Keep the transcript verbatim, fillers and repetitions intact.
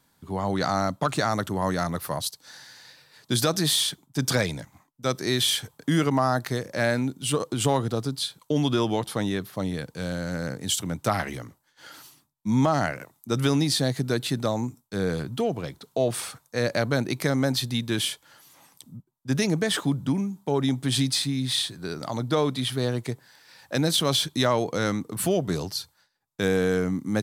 Hoe hou je aan, pak je aandacht, hoe hou je aandacht vast? Dus dat is te trainen. Dat is uren maken en zorgen dat het onderdeel wordt van je, van je uh, instrumentarium. Maar dat wil niet zeggen dat je dan uh, doorbreekt of uh, er bent. Ik ken mensen die dus de dingen best goed doen. Podiumposities, de anekdotisch werken. En net zoals jouw um, voorbeeld uh, met